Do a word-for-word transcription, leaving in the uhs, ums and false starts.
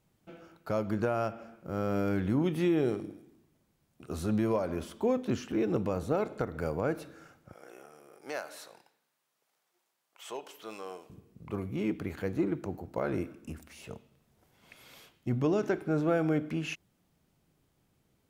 когда э, люди забивали скот и шли на базар торговать э, мясом. Собственно, другие приходили, покупали и все. И была так называемая пища.